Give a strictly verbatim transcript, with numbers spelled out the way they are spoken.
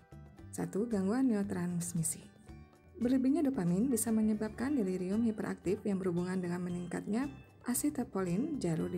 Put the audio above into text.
Satu, gangguan neurotransmisi. Berlebihnya dopamin bisa menyebabkan delirium hiperaktif yang berhubungan dengan meningkatnya asetilkolin jalur di